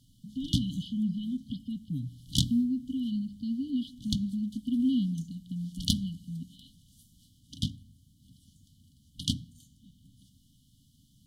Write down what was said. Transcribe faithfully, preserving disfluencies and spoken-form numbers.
Далее еще разделить кислоту. Ну, вы правильно сказали, что злоупотребление какими-то газетами.